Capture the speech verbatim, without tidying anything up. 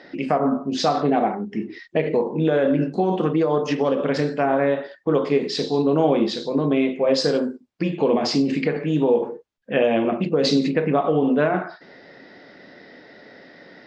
di fare un, un salto in avanti. Ecco, il, l'incontro di oggi vuole presentare quello che secondo noi, secondo me, può essere un piccolo ma significativo, eh, una piccola e significativa onda